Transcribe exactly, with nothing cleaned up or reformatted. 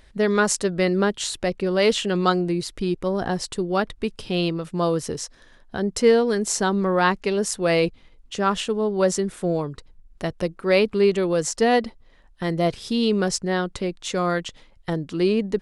There must have been much speculation among these people as to what became of Moses, until in some miraculous way Joshua was informed that the great leader was dead, and that he must now take charge and lead the